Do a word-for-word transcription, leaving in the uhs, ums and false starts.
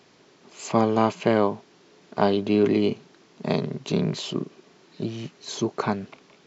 Falafel Idili and